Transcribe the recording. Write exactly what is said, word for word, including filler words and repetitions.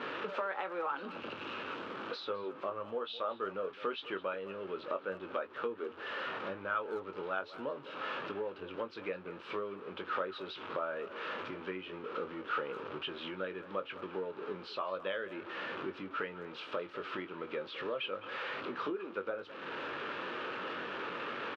for everyone. So on a more somber note, first year biennial was upended by COVID, and now over the last month, the world has once again been thrown into crisis by the invasion of Ukraine, which has united much of the world in solidarity with Ukrainians' fight for freedom against Russia, including the Venice...